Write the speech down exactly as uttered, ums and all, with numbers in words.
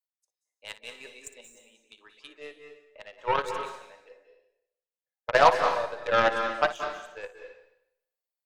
And many of these things need to be repeated and endorsed and commended. But I also know that there are some questions that